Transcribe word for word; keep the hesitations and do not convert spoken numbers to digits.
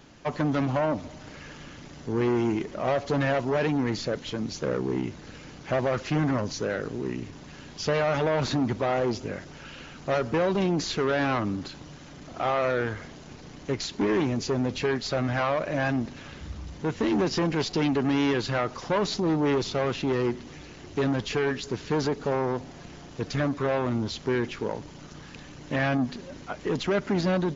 welcome them home. We often have wedding receptions there. We have our funerals there. We say our hellos and goodbyes there. Our buildings surround our experience in the church somehow, and the thing that's interesting to me is how closely we associate in the church the physical, the temporal, and the spiritual. And it's represented